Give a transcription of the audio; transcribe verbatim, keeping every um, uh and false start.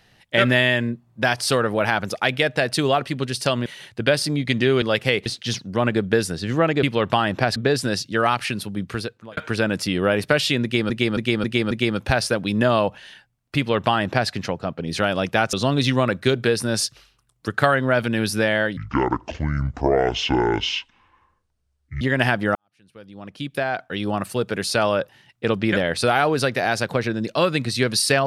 And yep. then that's sort of what happens. I get that too. A lot of people just tell me the best thing you can do is like, hey, just, just run a good business. If you run a good, people are buying pest business, your options will be pre- like presented to you, right? Especially in the game of the game of the game of the game of the game of pests that we know, people are buying pest control companies, right? Like that's as long as you run a good business, recurring revenues there. You got a clean process. You're going to have your options, whether you want to keep that or you want to flip it or sell it, it'll be yep. there. So I always like to ask that question. And then the other thing, because you have a sales